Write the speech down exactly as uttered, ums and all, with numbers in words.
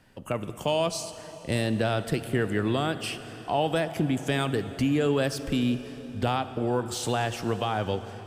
They'll cover the costs and uh, take care of your lunch. All that can be found at dosp dot org slash revival.